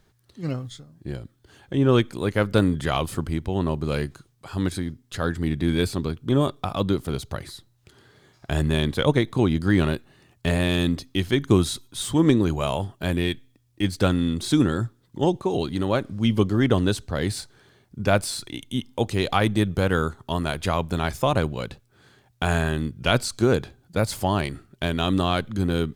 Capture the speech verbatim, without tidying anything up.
You know, so. Yeah. And, you know, like, like I've done jobs for people and I'll be like, how much do you charge me to do this? And I'll be like, you know what? I'll do it for this price. And then say, okay, cool. You agree on it. And if it goes swimmingly well and it it's done sooner, well, cool. You know what? We've agreed on this price. That's okay. I did better on that job than I thought I would. And that's good. That's fine. And I'm not going to